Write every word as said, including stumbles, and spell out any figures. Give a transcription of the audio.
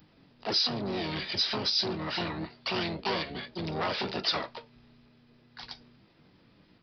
The same year, his first cinema film, playing Ben in Life at the Top.